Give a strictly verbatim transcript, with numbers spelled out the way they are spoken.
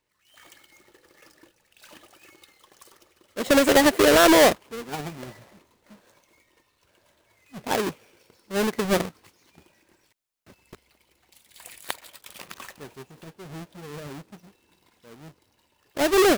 Deixa eu ver essa garrafinha lá, amor. Aí, vamos que vamos. Pega, amor.